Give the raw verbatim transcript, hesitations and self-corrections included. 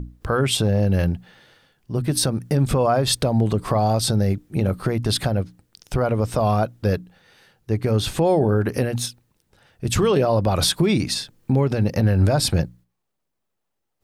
person and look at some info I've stumbled across, and they, you know, create this kind of thread of a thought that that goes forward, and it's it's really all about a squeeze more than an investment.